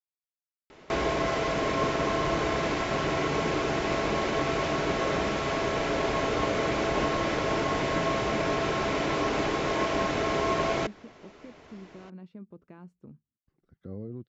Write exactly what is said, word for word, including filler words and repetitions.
V našem podcastu. Tak ahoj, Ludku.